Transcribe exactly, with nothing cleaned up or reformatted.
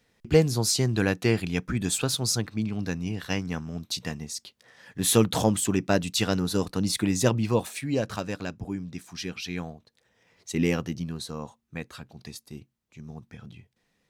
Les plaines anciennes de la Terre, il y a plus de soixante-cinq millions d'années, règne un monde titanesque. Le sol tremble sous les pas du tyrannosaure tandis que les herbivores fuient à travers la brume des fougères géantes. C'est l'ère des dinosaures, maître incontesté du monde perdu.